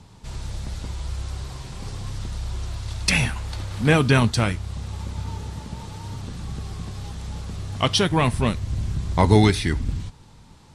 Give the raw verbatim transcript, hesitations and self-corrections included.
Damn. Nailed down tight. I'll check around front. I'll go with you.